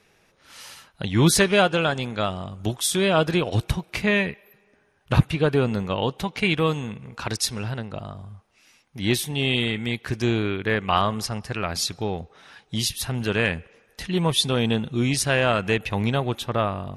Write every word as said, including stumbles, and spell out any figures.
요셉의 아들 아닌가, 목수의 아들이 어떻게 랍비가 되었는가, 어떻게 이런 가르침을 하는가. 예수님이 그들의 마음 상태를 아시고 이십삼 절에 틀림없이 너희는 의사야 내 병이나 고쳐라